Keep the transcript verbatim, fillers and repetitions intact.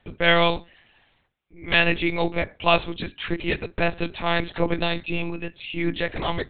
the barrel. Managing OPEC Plus, which is tricky at the best of times. COVID nineteen with its huge economic